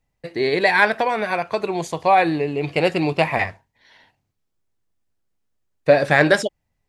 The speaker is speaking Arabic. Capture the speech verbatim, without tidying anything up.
الى على طبعا على قدر المستطاع ال- الامكانيات المتاحه يعني. ف- فهندسه